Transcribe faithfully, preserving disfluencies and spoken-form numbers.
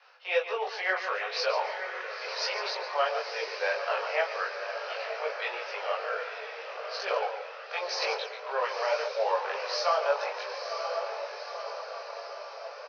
He had little fear for himself. He was inclined to think that, unhampered, he could whip anything on earth. Still, things seemed to be growing rather warm, and he saw nothing to